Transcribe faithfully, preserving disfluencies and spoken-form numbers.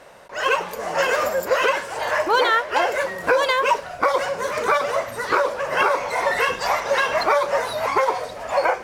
منى منى